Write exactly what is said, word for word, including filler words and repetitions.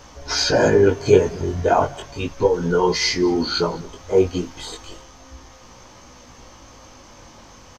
Wszelkie wydatki ponosił rząd egipski.